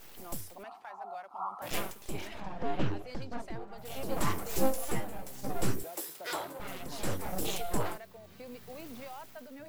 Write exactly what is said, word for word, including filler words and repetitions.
Nossa, como é que faz agora com a vontade de aqui? Assim a gente encerra o Band Notícias. Agora com o filme O Idiota do Meu